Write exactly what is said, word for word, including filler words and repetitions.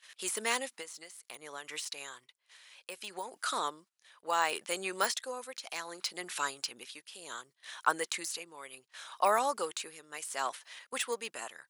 He's a man of business, and he'll understand. If he won't come, why, then you must go over to Allington and find him, if you can, on the Tuesday morning, or I'll go to him myself, which will be better.